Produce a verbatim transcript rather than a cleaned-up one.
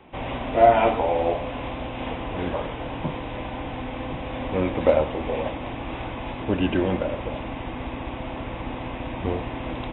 Basil. Where's the basil going? What are you doing, basil? Hmm?